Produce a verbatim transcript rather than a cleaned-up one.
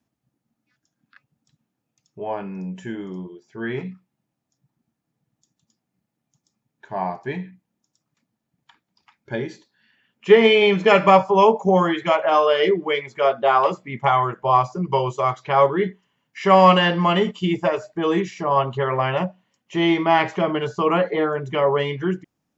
One, two, three. Copy. Paste. James got Buffalo. Corey's got L A. Wings got Dallas. B Powers Boston. Bo Sox Calgary. Sean Ed Money. Keith has Philly. Sean Carolina. J Max got Minnesota. Aaron's got Rangers.